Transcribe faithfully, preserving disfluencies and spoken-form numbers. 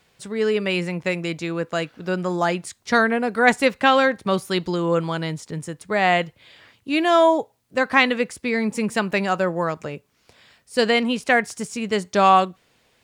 It's a really amazing thing they do with, like, when the lights turn an aggressive color. It's mostly blue. In one instance, it's red. You know, they're kind of experiencing something otherworldly. So then he starts to see this dog